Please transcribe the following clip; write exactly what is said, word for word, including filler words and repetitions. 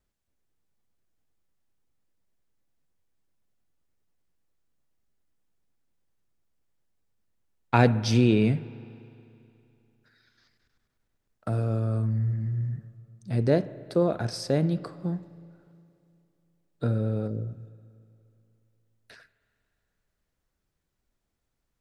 A G? Ehm, hai detto arsenico? Eh,